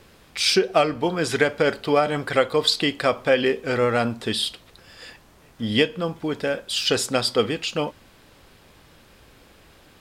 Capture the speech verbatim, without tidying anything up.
Trzy albumy z repertuarem krakowskiej kapeli rorantystów. Jedną płytę z szesnastowieczną